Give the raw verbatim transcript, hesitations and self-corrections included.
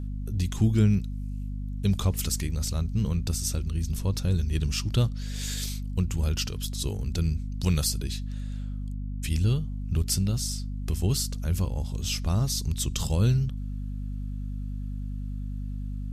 die Kugeln im Kopf des Gegners landen und das ist halt ein Riesenvorteil in jedem Shooter und du halt stirbst so und dann wunderst du dich. Viele nutzen das bewusst, einfach auch aus Spaß, um zu trollen.